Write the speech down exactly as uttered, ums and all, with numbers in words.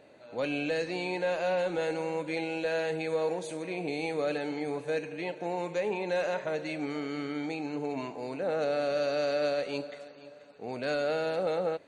والذين آمنوا بالله ورسله ولم يفرقوا بين أحد منهم أولئك أولئك